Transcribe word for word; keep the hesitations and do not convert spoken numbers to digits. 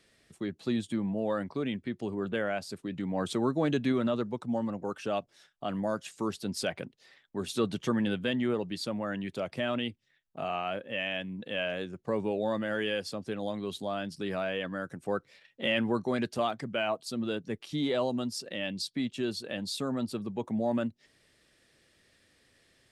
if we'd please do more, including people who were there asked if we'd do more. So we're going to do another Book of Mormon workshop on March first and second. We're still determining the venue. It'll be somewhere in Utah County uh, and uh, the Provo-Orem area, something along those lines, Lehi, American Fork. And we're going to talk about some of the, the key elements and speeches and sermons of the Book of Mormon.